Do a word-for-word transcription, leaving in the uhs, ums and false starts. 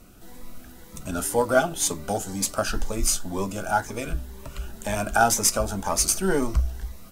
in the foreground, so both of these pressure plates will get activated. And as the skeleton passes through,